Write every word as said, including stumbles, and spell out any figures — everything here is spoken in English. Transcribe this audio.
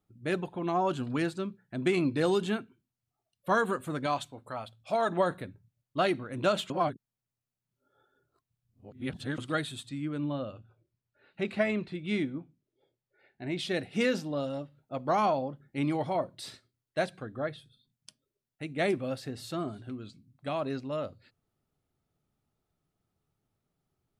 biblical knowledge and wisdom, and being diligent, fervent for the gospel of Christ, hard-working, labor, industrial. Yes, he was gracious to you in love. He came to you, and he shed his love abroad in your hearts. That's pretty gracious. He gave us his Son, who is God is love.